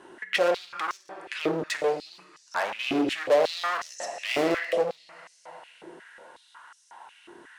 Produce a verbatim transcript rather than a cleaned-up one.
just come to me. I need your best.